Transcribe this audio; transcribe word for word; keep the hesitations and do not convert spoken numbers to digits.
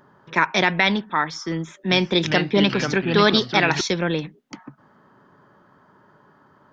era Benny Parsons, mentre il campione costruttori era la Chevrolet.